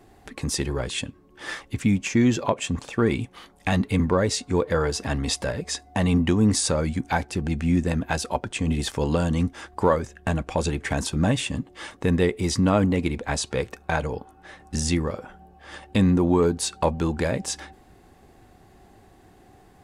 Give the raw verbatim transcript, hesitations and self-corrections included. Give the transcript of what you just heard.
for consideration. If you choose option three and embrace your errors and mistakes, and in doing so you actively view them as opportunities for learning, growth, and a positive transformation, then there is no negative aspect at all. Zero. In the words of Bill Gates,